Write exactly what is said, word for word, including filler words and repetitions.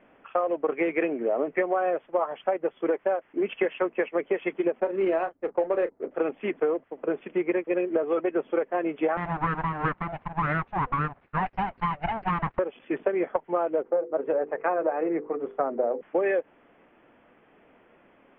خاڵ و بڕگەی گرنگدا من پێم وایە سوبا هەشتای دەستورەکە هیچ کێشە و کێشمەکێشێکی لەسەر نییە کە کۆمەڵێک پرەنسیپە و پرەنسیپی گرنگ گرنگ لە زۆربەی دەستورەکانی جیهان سیستەمی حکومە لەسەر مەرجەعیەتەکانە لە هەرێمی کوردستاندا بۆیە